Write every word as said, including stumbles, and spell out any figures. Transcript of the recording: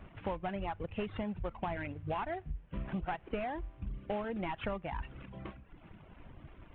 for running applications requiring water, compressed air, or natural gas.